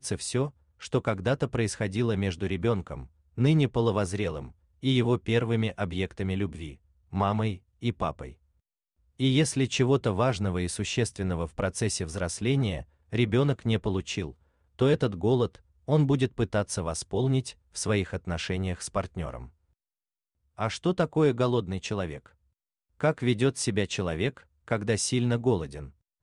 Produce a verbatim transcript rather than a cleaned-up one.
все, что когда-то происходило между ребенком, ныне половозрелым, и его первыми объектами любви, мамой и папой. И если чего-то важного и существенного в процессе взросления ребенок не получил, то этот голод он будет пытаться восполнить в своих отношениях с партнером. А что такое голодный человек? Как ведет себя человек, когда сильно голоден?